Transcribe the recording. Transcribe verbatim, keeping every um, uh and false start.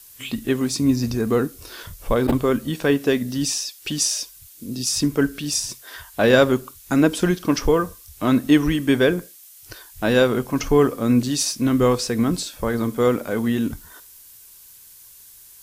everything is editable. For example, if I take this piece, this simple piece, I have a, an absolute control on every bevel. I have a control on this number of segments. For example, I will